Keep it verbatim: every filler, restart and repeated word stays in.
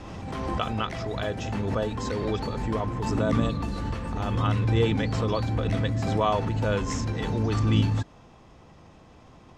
that natural edge in your bait, so always put a few handfuls of them in. Um, and the A-mix I like to put in the mix as well, because it always leaves